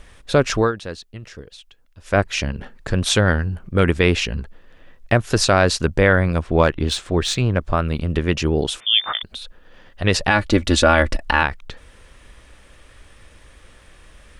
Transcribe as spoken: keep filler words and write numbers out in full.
Such words as interest, affection, concern, motivation emphasize the bearing of what is foreseen upon the individual's feelings and his active desire to act.